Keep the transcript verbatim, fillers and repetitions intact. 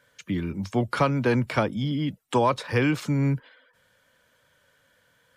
Spiel. Wo kann denn K I dort helfen,